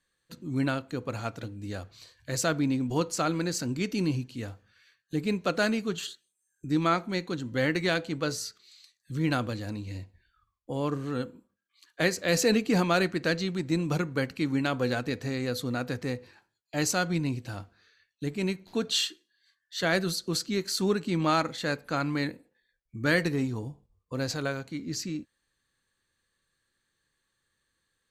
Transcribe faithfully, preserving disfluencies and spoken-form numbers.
वीणा के ऊपर हाथ रख दिया, ऐसा भी नहीं। बहुत साल मैंने संगीत ही नहीं किया, लेकिन पता नहीं कुछ दिमाग में कुछ बैठ गया कि बस वीणा बजानी है। और ऐसे नहीं कि हमारे पिताजी भी दिन भर बैठ के वीणा बजाते थे या सुनाते थे, ऐसा भी नहीं था। लेकिन एक कुछ शायद उस उसकी एक सुर की मार शायद कान में बैठ गई हो और ऐसा लगा कि इसी